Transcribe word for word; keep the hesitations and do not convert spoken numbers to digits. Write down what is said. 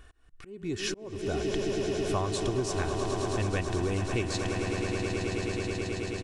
Pray be assured of that. Franz took his hat and went away in haste.